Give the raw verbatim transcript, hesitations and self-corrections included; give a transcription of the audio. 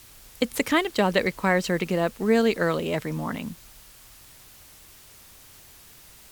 It's the kind of job that requires her to get up really early every morning.